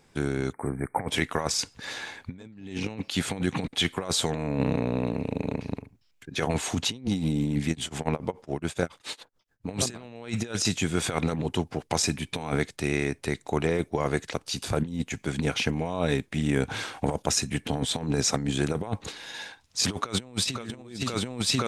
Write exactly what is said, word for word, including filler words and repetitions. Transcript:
de, de country cross. Même les gens qui font du country cross en, je veux dire en footing, ils viennent souvent là-bas pour le faire. Bon, c'est l'endroit idéal si tu veux faire de la moto pour passer du temps avec tes, tes collègues ou avec la petite famille. Tu peux venir chez moi et puis euh, on va passer du temps ensemble et s'amuser là-bas. C'est l'occasion aussi, l'occasion aussi, l'occasion aussi